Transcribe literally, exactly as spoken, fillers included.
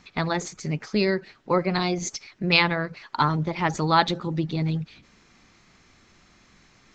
unless it's in a clear, organized manner um, that has a logical beginning